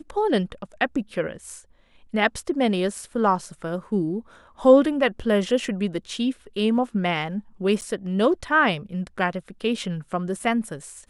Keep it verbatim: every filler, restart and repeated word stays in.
opponent of Epicurus, an abstemious philosopher who, holding that pleasure should be the chief aim of man, wasted no time in gratification from the senses.